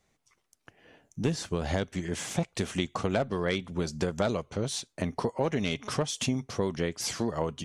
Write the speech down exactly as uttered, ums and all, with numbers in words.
This will help you effectively collaborate with developers and coordinate cross-team projects throughout